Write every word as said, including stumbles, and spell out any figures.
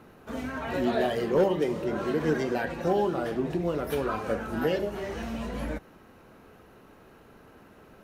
Y la, el orden, que incluye desde la cola, el último de la cola hasta el primero,